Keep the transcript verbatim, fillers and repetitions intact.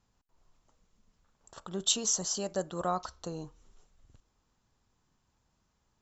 включи соседа дурак ты